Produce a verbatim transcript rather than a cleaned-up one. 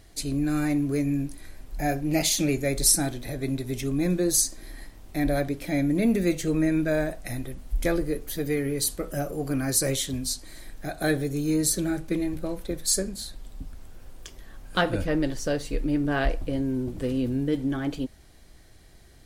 eighty-nine, when uh, nationally they decided to have individual members, and I became an individual member and a delegate for various uh, organisations uh, over the years, and I've been involved ever since. I became an associate member in the mid nineteen